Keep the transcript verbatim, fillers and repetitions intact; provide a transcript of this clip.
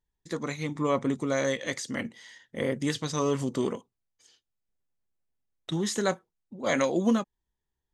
¿Viste, por ejemplo, la película de X-Men, eh, Días Pasados del Futuro? ¿Tuviste la bueno, hubo una